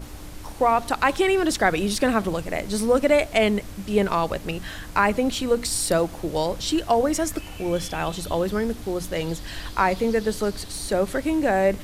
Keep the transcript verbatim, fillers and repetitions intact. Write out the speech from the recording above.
crop top. I can't even describe it. You're just gonna have to look at it. Just look at it and be in awe with me. I think she looks so cool. She always has the coolest style. She's always wearing the coolest things. I think that this looks so freaking good.